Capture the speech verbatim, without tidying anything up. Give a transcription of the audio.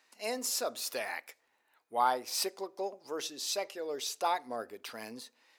and Substack. Why cyclical versus secular stock market trends